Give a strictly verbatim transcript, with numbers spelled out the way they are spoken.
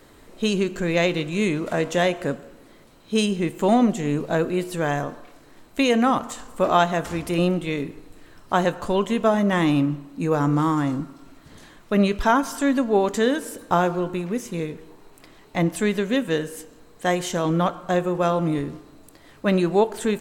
He who created you, O Jacob, he who formed you, O Israel. Fear not, for I have redeemed you. I have called you by name, you are mine. When you pass through the waters, I will be with you, and through the rivers, they shall not overwhelm you. When you walk through